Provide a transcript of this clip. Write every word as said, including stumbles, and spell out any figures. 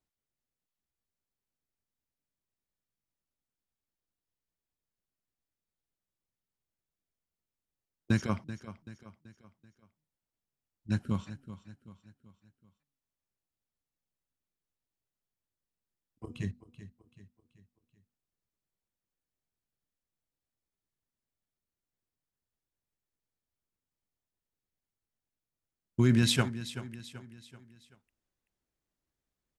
D'accord, d'accord, d'accord, d'accord, d'accord. D'accord, d'accord, d'accord, d'accord, d'accord. Ok, ok, ok, ok, ok. Oui, bien sûr, bien sûr, bien sûr, bien sûr, bien sûr.